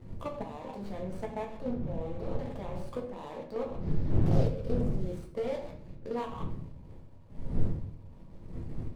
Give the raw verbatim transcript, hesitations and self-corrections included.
scoperto, cioè mi si è aperto un mondo perché ho scoperto che esiste la